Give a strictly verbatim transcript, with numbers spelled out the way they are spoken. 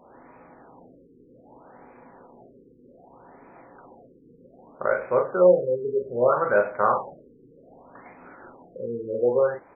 Alright, so let's go and maybe get to on our desktop. And we'll go